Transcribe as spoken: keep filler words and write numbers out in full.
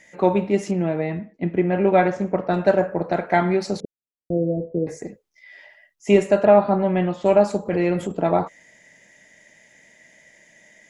COVID diecinueve, en primer lugar es importante reportar cambios a su D H S. Si está trabajando menos horas o perdieron su trabajo,